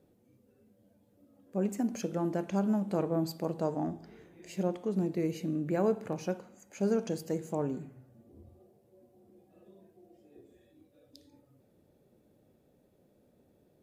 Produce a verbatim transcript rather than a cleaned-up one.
Policjant przegląda czarną torbę sportową. W środku znajduje się biały proszek w przezroczystej folii.